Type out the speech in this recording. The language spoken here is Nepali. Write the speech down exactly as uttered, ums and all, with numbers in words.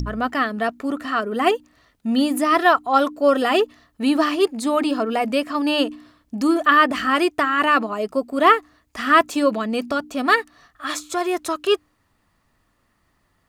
धर्मका हाम्रा पुर्खाहरूलाई मिजार र अल्कोरलाई विवाहित जोडीहरूलाई देखाउने द्विआधारी तारा भएको कुरा थाहा थियो भन्ने तथ्यमा आश्चर्यचकित।